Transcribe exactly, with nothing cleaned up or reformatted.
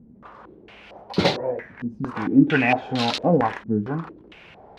Alright, this is the international unlocked version.